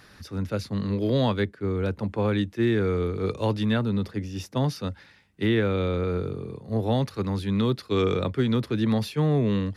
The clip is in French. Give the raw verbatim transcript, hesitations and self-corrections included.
D'une certaine façon, on rompt avec euh, la temporalité euh, ordinaire de notre existence et euh, on rentre dans une autre, euh, un peu une autre dimension où on,